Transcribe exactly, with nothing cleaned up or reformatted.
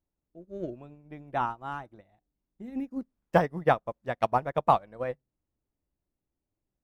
โอ้โหมึงดึงดราม่าอีกแล้วนี่นี่กูใจกูอยากแบบอยากกลับบ้านไปกระเป๋าเลยนะเว้ย